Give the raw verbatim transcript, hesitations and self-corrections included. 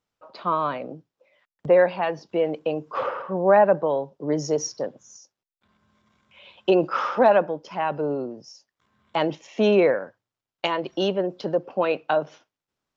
time, there has been incredible resistance, incredible taboos and fear, and even to the point of